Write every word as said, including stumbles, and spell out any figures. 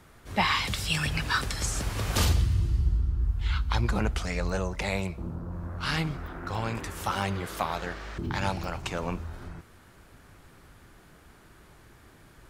bad feeling about this. I'm gonna play a little game. I'm going to find your father, and I'm gonna kill him.